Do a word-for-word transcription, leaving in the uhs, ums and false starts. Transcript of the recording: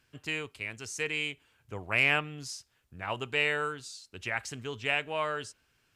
to Kansas City, the Rams, now the Bears, the Jacksonville Jaguars.